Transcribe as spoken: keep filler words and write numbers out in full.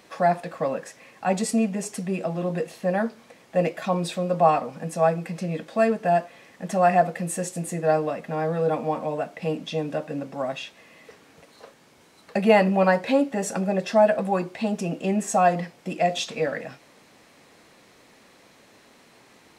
craft acrylics. I just need this to be a little bit thinner than it comes from the bottle, and so I can continue to play with that until I have a consistency that I like. Now I really don't want all that paint jammed up in the brush. Again, when I paint this, I'm going to try to avoid painting inside the etched area.